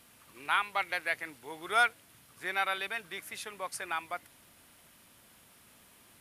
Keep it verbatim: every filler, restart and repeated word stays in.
নাম্বারটা দেখেন বগুড়ার জেনারেল ইভেন্ট ডিসিশন বক্সে নাম্বার